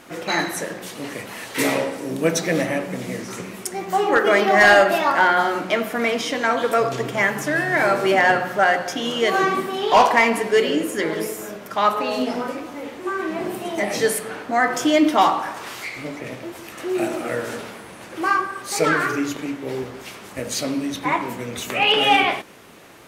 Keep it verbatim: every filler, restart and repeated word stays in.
Cancer. Okay. Now, what's going to happen here? Oh, we're going to have um, information out about the cancer. Uh, we have uh, tea and all kinds of goodies. There's coffee. It's just more tea and talk. Okay. Uh, are some of these people, have some of these people been struck by it?